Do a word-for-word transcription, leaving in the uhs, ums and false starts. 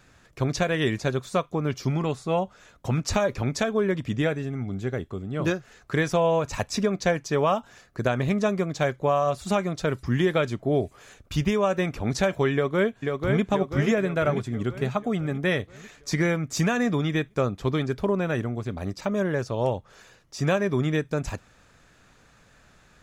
경찰에게 일차적 수사권을 줌으로써 검찰 경찰 권력이 비대화되는 문제가 있거든요. 네. 그래서 자치경찰제와 그다음에 행정경찰과 수사경찰을 분리해가지고 비대화된 경찰 권력을 독립하고 분리해야 된다라고 지금 이렇게 하고 있는데 지금 지난해 논의됐던 저도 이제 토론회나 이런 곳에 많이 참여를 해서 지난해 논의됐던 자